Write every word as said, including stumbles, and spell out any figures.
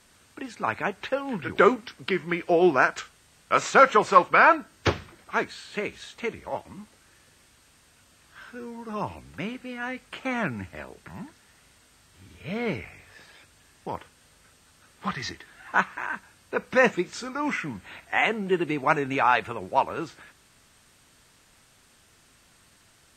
But it's like I told you. Don't give me all that. Assert yourself, man. I say, steady on. Hold on. Maybe I can help. Hmm? Yes. What? What is it? Ha ha! The perfect solution. And it'll be one in the eye for the Wallers.